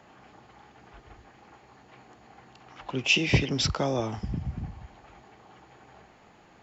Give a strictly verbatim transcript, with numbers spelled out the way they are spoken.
включи фильм скала